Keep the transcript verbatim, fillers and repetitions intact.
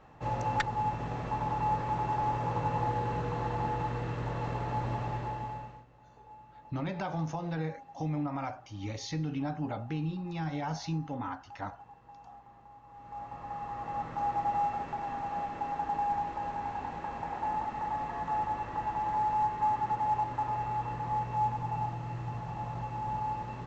Non è da confondere come una malattia, essendo di natura benigna e asintomatica.